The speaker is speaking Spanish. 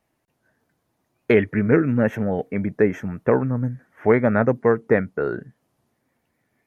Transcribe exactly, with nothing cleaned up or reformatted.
El primer National Invitation Tournament fue ganado por Temple.